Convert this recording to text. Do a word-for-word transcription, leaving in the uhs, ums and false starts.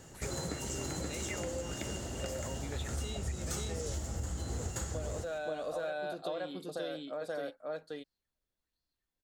Sí, sí, sí. Bueno, o sea, bueno, o sea ahora justo estoy, ahora, estoy, ahora estoy